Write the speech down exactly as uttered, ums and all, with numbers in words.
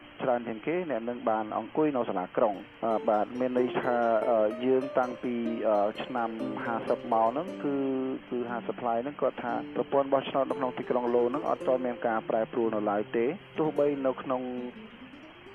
tràn hiện kế nè nâng bàn ông quay nó sẽ là còng bạn bên đây cha dương tăng pi năm hà sập màu nó cứ cứ hà supply nó có thà tập quân bao nhiêu nó nông thị còng lô nó ở trong miền cà prai pru nó lại tế tu bay nó nông